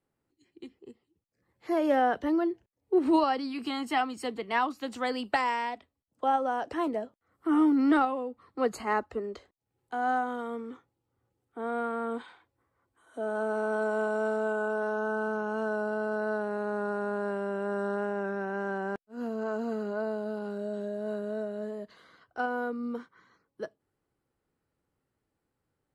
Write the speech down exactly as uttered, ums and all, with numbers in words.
Hey, uh, Penguin? What, are you gonna tell me something else that's really bad? Well, uh, kinda. Oh, no. What's happened? Um, uh, uh... uh um...